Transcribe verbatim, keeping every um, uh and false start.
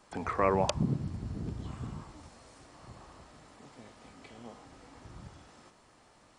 It's incredible.